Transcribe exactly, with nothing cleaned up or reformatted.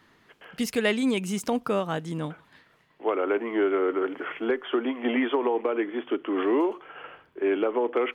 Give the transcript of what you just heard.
Puisque la ligne existe encore à Dinan. Voilà, la ligne, le, le, l'ex-ligne Lison-Lamballe existe toujours. Et l'avantage